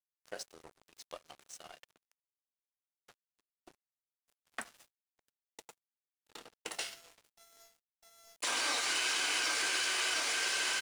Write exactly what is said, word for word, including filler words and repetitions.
press the little release button on the side.